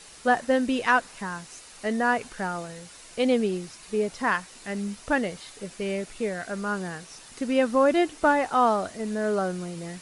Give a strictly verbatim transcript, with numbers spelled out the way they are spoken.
Let them be outcasts and night prowlers, enemies to be attacked and punished if they appear among us, to be avoided by all in their loneliness.